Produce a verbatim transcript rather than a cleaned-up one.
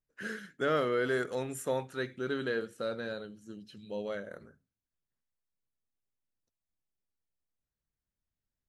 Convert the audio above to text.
Değil mi? Böyle onun soundtrackleri bile efsane yani bizim için baba yani.